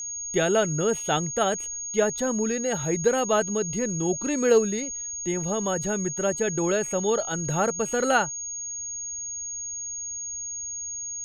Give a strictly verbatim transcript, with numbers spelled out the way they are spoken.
त्याला न सांगताच त्याच्या मुलीने हैदराबादमध्ये नोकरी मिळवली तेव्हा माझ्या मित्राच्या डोळ्यासमोर अंधार पसरला.